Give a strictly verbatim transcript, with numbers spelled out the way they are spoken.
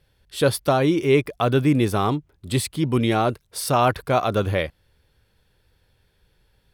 شصتائی ایک عددی نظام جس کی بنیاد ساٹھ کا عدد ہے۔